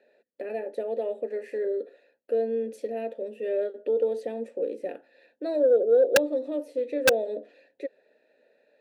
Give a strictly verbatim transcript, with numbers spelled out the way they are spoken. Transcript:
打打交道，或者是跟其他同学多多相处一下。那我我我很好奇这种